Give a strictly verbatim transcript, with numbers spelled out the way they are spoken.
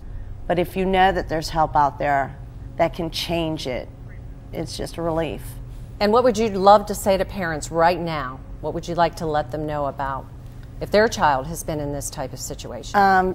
But if you know that there's help out there that can change it, it's just a relief. And what would you love to say to parents right now? What would you like to let them know about if their child has been in this type of situation? Um,